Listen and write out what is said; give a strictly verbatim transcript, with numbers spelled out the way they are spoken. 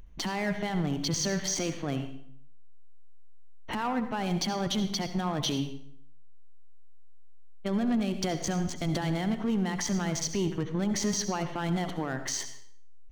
Tire family to surf safely. Powered by intelligent technology. Eliminate dead zones and dynamically maximize speed with Linksys Wi-Fi networks.